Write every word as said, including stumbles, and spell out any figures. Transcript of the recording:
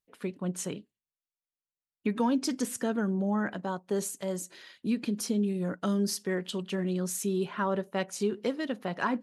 frequency. You're going to discover more about this as you continue your own spiritual journey. You'll see how it affects you, if it affects. I